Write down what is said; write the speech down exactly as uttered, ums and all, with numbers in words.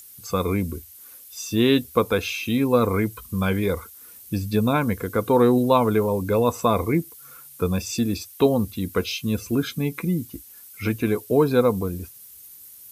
рыбы. Сеть потащила рыб наверх. Из динамика, который улавливал голоса рыб, доносились тонкие, почти неслышные крики. Жители озера были